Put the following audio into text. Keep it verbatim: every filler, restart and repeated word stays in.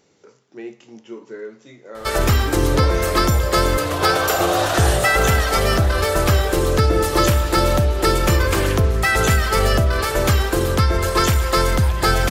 making jokes and everything. Uh,